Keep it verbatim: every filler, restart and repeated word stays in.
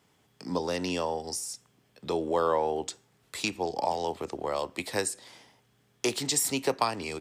millennials, the world, people all over the world, because it can just sneak up on you.